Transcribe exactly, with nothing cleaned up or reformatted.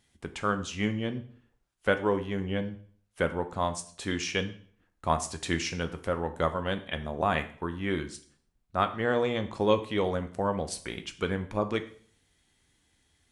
The terms union, federal union, federal constitution, constitution of the federal government, and the like were used, not merely in colloquial informal speech, but in public